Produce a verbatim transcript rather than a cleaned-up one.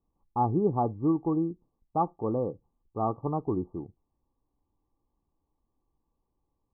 আহি হাতযোৰ কৰি তাক ক'লে, প্ৰাৰ্থনা কৰিছোঁ।